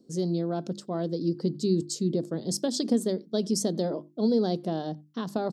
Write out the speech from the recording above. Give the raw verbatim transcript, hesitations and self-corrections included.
in your repertoire that you could do two different, especially because they're, like you said, they're only like a half hour,